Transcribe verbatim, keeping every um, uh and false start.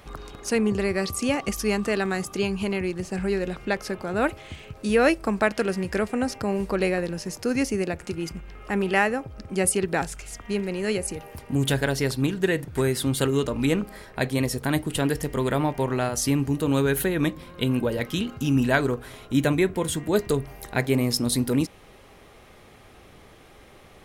Soy Mildred García, estudiante de la Maestría en Género y Desarrollo de la Flaxo Ecuador, y hoy comparto los micrófonos con un colega de los estudios y del activismo. A mi lado, Yaciel Vázquez. Bienvenido, Yaciel. Muchas gracias, Mildred. Pues un saludo también a quienes están escuchando este programa por la cien punto nueve F M en Guayaquil y Milagro, y también, por supuesto, a quienes nos sintonizan